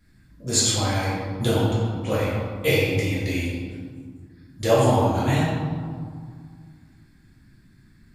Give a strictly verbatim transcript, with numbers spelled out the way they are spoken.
This is why I don't play A D and D. Delve on, my man.